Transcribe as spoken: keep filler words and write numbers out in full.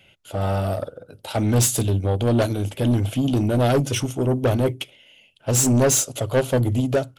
فاتحمست للموضوع اللي احنا نتكلم فيه، لان انا عايز اشوف اوروبا هناك. حاسس الناس ثقافة جديدة،